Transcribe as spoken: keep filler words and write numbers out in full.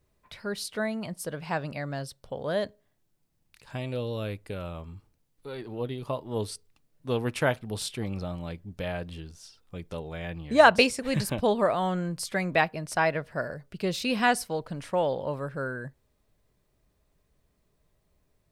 terse string instead of having Hermes pull it. Kind of like, um, what do you call those, the retractable strings on like badges, like the lanyards. Yeah, basically just pull her own string back inside of her because she has full control over her